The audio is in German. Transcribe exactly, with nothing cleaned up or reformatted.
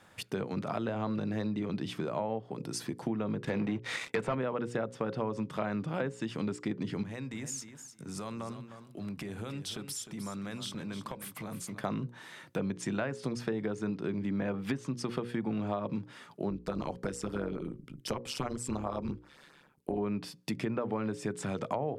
und alle haben ein Handy und ich will auch und es ist viel cooler mit Handy. Jetzt haben wir aber das Jahr zweitausenddreiunddreißig und es geht nicht um Handys, sondern um Gehirnchips, die man Menschen in den Kopf pflanzen kann, damit sie leistungsfähiger sind, irgendwie mehr Wissen zur Verfügung haben und dann auch bessere Jobchancen haben. Und die Kinder wollen es jetzt halt auch.